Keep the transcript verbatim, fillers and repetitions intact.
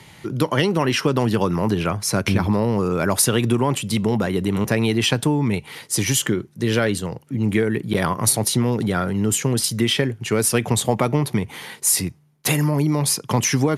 Dans, rien que dans les choix d'environnement déjà, ça a clairement... Mmh. Euh, alors c'est vrai que de loin tu te dis, bon, bah il y a des montagnes et des châteaux, mais c'est juste que déjà ils ont une gueule, il y a un sentiment, il y a une notion aussi d'échelle, tu vois, c'est vrai qu'on se rend pas compte, mais c'est tellement immense. Quand tu vois